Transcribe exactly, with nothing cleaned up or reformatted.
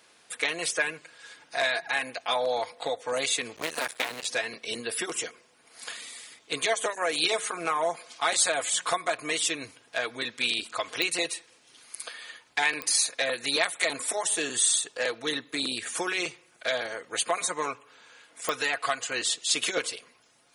Afghanistan uh, and our cooperation with Afghanistan in the future. In just over a year from now, I S A F's combat mission uh, will be completed, and uh, the Afghan forces uh, will be fully uh, responsible for their country's security.